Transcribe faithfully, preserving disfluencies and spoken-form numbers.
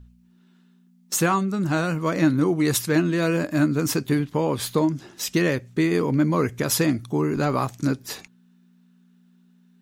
Stranden här var ännu ogästvänligare än den sett ut på avstånd, skräpig och med mörka sänkor där vattnet